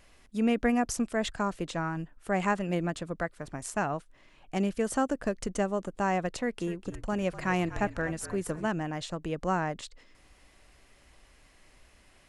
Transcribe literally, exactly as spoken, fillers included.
You may bring up some fresh coffee, John, for I haven't made much of a breakfast myself, and if you'll tell the cook to devil the thigh of a turkey, turkey with plenty of cayenne pepper and a squeeze of lemon, I shall be obliged.